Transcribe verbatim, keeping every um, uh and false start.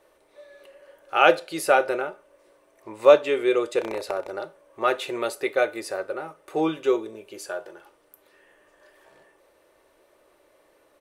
आज की साधना वज्र विरोचन्य साधना, माँ छिन्नमस्तिका की साधना, फूल जोगनी की साधना।